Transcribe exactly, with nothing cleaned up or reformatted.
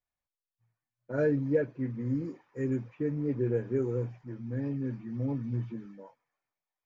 Al-Yaqubi est le pionnier de la géographie humaine du monde musulman.